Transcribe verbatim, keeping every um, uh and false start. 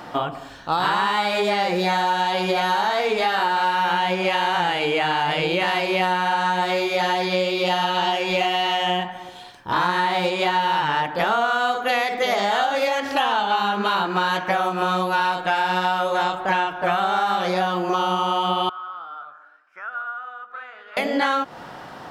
Ai ai ai ai ai ai ai ai ai ai ai ai ya to ke te ya sa ma ma to mo ga ka ga ta to yang mo